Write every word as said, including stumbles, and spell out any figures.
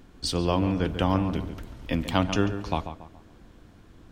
So long the dawn loop and counter clock.